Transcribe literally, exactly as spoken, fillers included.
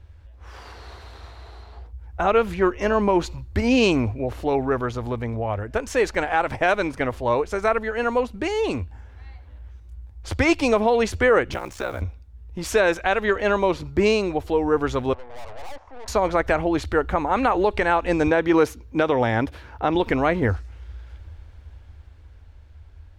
Out of your innermost being will flow rivers of living water. It doesn't say it's going to out of heaven's going to flow. It says out of your innermost being. Speaking of Holy Spirit, John seven, he says, out of your innermost being will flow rivers of living water. When I sing songs like that, Holy Spirit, come, I'm not looking out in the nebulous Netherland. I'm looking right here.